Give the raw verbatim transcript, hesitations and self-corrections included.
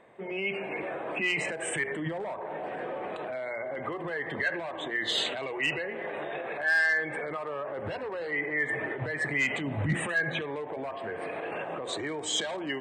Need keys that fit to your lock. Uh, a good way to get locks is hello eBay, and another a better way is basically to befriend your local locksmith, because he'll sell you